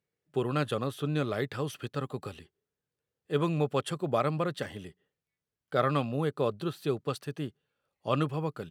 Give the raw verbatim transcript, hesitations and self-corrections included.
ପୁରୁଣା ଜନଶୂନ୍ୟ light house ଭିତରକୁ ଗଲି ଏବଂ ମୋ ପଛକୁ ବାରମ୍ବାର ଚାହିଁଲି, କାରଣ ମୁଁ ଏକ ଅଦୃଶ୍ୟ ଉପସ୍ଥିତି ଅନୁଭବ କଲି।